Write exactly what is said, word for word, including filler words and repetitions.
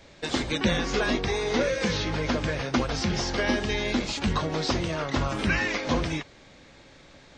She can dance like this. She make a man wanna speak Spanish. Como se llama?